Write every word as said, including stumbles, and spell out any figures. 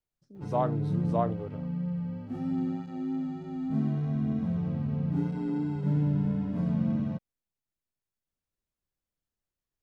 sagen, sagen würde.